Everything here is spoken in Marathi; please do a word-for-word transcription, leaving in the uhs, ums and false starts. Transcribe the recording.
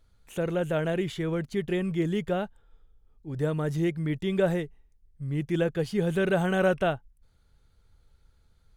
अमृतसरला जाणारी शेवटची ट्रेन गेली का? उद्या माझी एक मीटिंग आहे, मी तिला कशी हजर राहणार आता?